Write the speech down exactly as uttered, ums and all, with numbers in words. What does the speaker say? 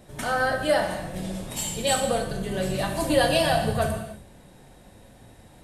Uh, iya, ini aku baru terjun lagi. Aku bilangnya bukan